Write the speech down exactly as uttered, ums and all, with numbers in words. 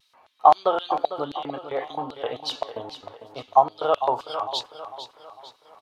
Anderen ondernemen weer andere inspanningen in andere overgangsstappen.